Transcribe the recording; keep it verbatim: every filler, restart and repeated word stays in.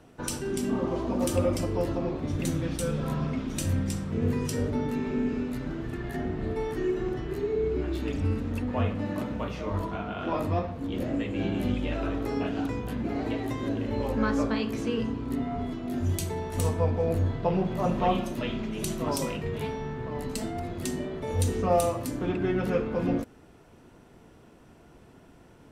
Gusto ko talagang matuto mag-English, sir. Actually, quite, I'm quite sure. Uh, yeah, maybe, yeah, like that. Yeah. Mas maiksi. Ano kung pamove on pa? Maikli, mas maikli. Sa Pilipinas, sir, pamove